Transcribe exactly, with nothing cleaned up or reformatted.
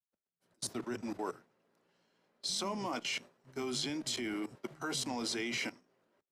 It's the written word. So much goes into the personalization